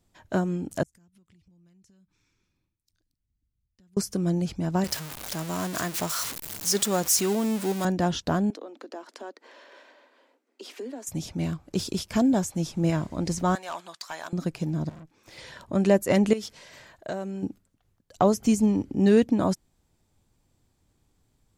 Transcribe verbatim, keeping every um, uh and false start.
Ähm, es gab wirklich Momente, da wusste man nicht mehr weiter. Da waren einfach Situationen, wo man da stand und gedacht hat, ich will das nicht mehr, ich, ich kann das nicht mehr. Und es waren ja auch noch drei andere Kinder da. Und letztendlich ähm, aus diesen Nöten, aus